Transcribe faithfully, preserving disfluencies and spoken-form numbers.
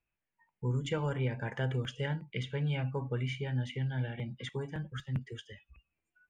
Gurutze Gorriak artatu ostean, Espainiako Polizia Nazionalaren eskuetan uzten dituzte.